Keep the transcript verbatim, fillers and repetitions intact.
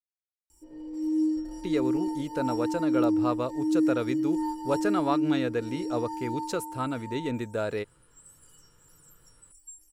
ಟಿಯವರು ಈತನ ವಚನಗಳ ಭಾವ ಉಚ್ಚತರವಿದ್ದು ವಚನವಾಙ್ಮಯದಲ್ಲಿ ಅವಕ್ಕೆ ಉಚ್ಚಸ್ಥಾನವಿದೆ ಎಂದಿದ್ದಾರೆ.